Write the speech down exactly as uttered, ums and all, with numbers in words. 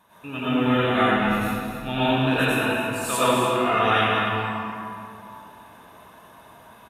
Memorial Gardens, Mount Pleasant, South Carolina.